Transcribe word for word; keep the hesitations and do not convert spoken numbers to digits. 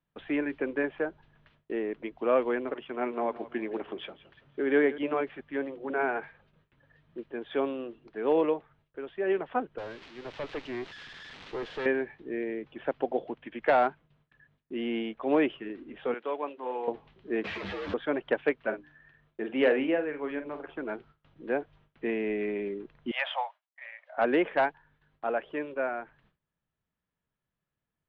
sigue la intendencia, eh, vinculado al gobierno regional, no va a cumplir ninguna función. Yo creo que aquí no ha existido ninguna intención de dolo, pero sí hay una falta, ¿eh? y una falta que puede ser eh, quizás poco justificada, y como dije, y sobre todo cuando eh, existen situaciones que afectan el día a día del gobierno regional, ¿ya? Eh, y eso eh, aleja a la agenda